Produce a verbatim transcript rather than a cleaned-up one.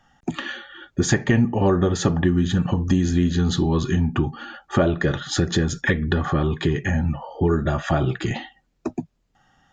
The second-order subdivision of these regions was into fylker, such as Egdafylke and Hordafylke.